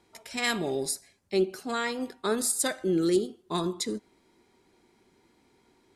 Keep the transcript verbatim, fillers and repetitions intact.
camels and climbed uncertainly onto